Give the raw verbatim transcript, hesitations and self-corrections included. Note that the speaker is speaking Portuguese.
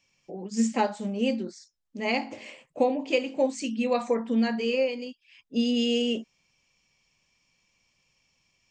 os Estados Unidos, né? Como que ele conseguiu a fortuna dele e